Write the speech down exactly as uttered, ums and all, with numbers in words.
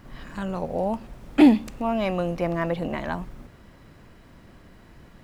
ฮัลโหล ว่าไงมึงเตรียมงานไปถึงไหนแล้ว